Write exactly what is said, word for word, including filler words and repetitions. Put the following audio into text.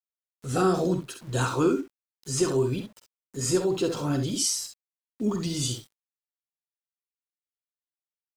vingt route d'Arreux, zéro huit, zéro quatre-vingt-dix, Houldizy.